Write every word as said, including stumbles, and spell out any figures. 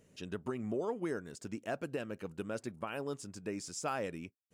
to bring more awareness to the epidemic of domestic violence in today's society